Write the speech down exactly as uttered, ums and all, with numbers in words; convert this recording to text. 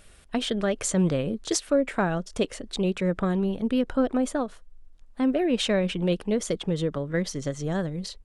I should like some day, just for a trial, to take such nature upon me and be a poet myself. I am very sure I should make no such miserable verses as the others.